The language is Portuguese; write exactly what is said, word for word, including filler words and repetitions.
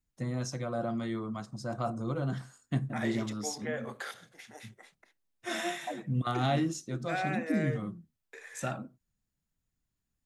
Tem essa galera meio mais conservadora, né? A gente, Digamos qualquer. assim. Mas eu tô achando Ai, ai. incrível, sabe?